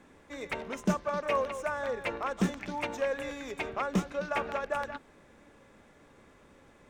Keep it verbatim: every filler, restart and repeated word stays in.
Me stop a roadside, I drink two jelly, a little after that.